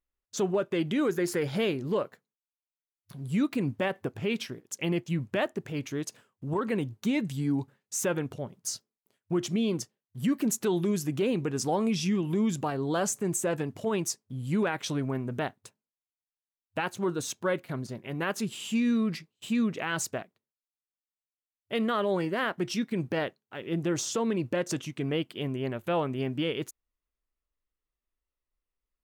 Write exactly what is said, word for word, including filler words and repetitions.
So what they do is they say, hey, look, you can bet the Patriots. And if you bet the Patriots, we're going to give you seven points, which means you can still lose the game. But as long as you lose by less than seven points, you actually win the bet. That's where the spread comes in. And that's a huge, huge aspect. And not only that, but you can bet, and there's so many bets that you can make in the N F L and the N B A. It's